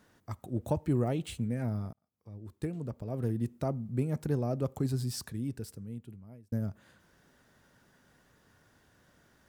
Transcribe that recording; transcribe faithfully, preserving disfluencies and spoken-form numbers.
a, o copywriting, né, a, a, o termo da palavra, ele tá bem atrelado a coisas escritas também e tudo mais, né?